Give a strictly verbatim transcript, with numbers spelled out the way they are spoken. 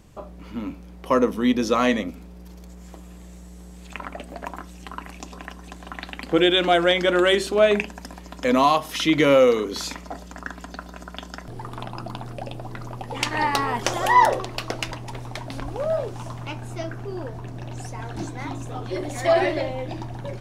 Part of redesigning. Put it in my rain gutter raceway, and off she goes. Ah, that's so cool. Sounds nasty.